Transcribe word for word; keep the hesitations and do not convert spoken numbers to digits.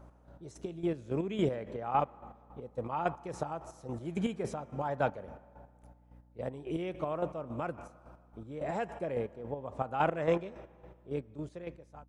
इसके लिए ज़रूरी है कि आप एतमाद के साथ, संजीदगी के साथ मुआहदा करें। यानी एक औरत और मर्द ये अहद करे कि वो वफादार रहेंगे, एक दूसरे के साथ